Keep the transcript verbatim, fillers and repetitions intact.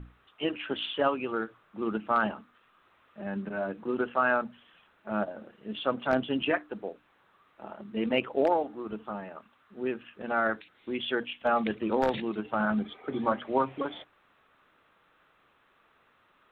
intracellular glutathione. And uh, glutathione uh, is sometimes injectable. Uh, they make oral glutathione. We've, in our research, found that the oral glutathione is pretty much worthless.